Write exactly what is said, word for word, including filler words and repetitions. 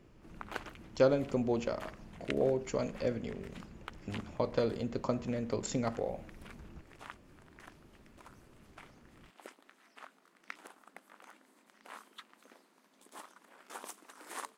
Jalan Kemboja, Kuo Chuan Avenue, and Hotel Intercontinental Singapore.